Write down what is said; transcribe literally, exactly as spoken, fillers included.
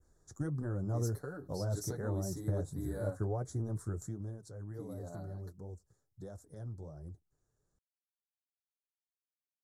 Scribner, another curbs, Alaska like Airlines passenger. The, uh, After watching them for a few minutes, I realized the, uh, the man was both deaf and blind.